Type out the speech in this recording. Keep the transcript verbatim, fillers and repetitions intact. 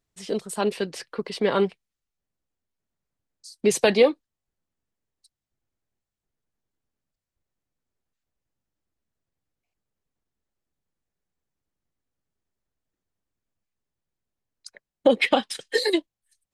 Was ich interessant finde, gucke ich mir an. Wie ist es bei dir? Oh Gott.